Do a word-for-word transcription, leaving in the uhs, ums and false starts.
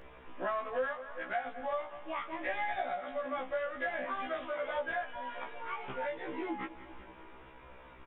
Around the world? In basketball? Yeah. Yeah, that's one of my favorite games. You know something about that? Thank you.